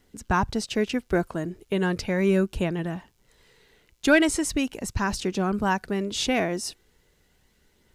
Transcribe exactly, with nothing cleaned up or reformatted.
Baptist Church of Brooklyn in Ontario, Canada. Join us this week as Pastor John Blackman shares